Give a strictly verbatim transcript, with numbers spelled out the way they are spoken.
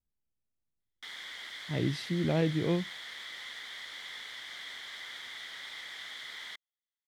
هيشيل عادي اه.